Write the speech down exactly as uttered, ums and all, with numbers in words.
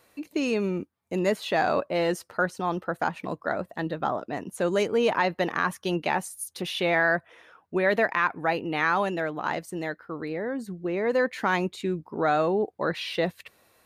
big theme in this show is personal and professional growth and development. So lately, I've been asking guests to share where they're at right now in their lives and their careers, where they're trying to grow or shift